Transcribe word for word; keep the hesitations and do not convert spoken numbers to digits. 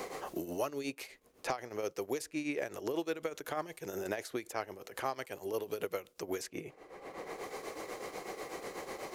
one week talking about the whiskey and a little bit about the comic, and then the next week talking about the comic and a little bit about the whiskey.